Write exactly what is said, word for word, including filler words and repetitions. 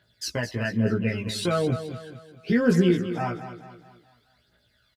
expected at Notre Dame. So here is the uh,